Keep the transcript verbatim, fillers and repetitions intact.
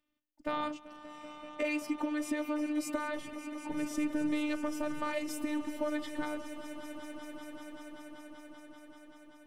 Tá. Eis que comecei a fazer um estágio. Comecei também a passar mais tempo fora de casa.